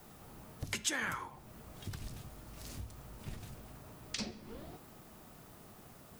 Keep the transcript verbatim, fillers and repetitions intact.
Ka-chow!